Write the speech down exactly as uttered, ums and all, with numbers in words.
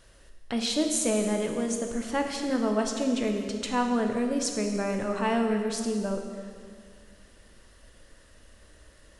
I should say that it was the perfection of a western journey to travel in early spring by an Ohio River steamboat.